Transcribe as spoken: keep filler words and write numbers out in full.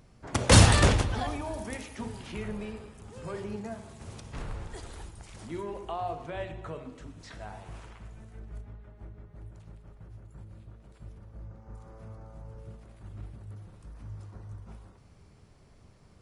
Do you wish to kill me, Polina? You are welcome to try.